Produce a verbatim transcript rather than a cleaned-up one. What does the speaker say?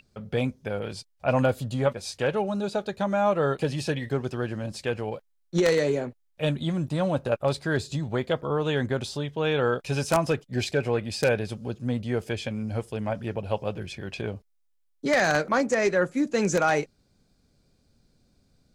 bank those. I don't know if you do you have a schedule when those have to come out, or because you said you're good with the regimented schedule. Yeah, yeah, yeah. And even dealing with that, I was curious, do you wake up earlier and go to sleep late? Or because it sounds like your schedule, like you said, is what made you efficient and hopefully might be able to help others here too. Yeah, my day, there are a few things that I